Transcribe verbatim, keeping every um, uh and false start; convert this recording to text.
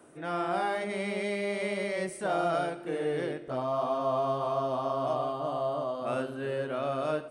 नहीं सकता हज़रत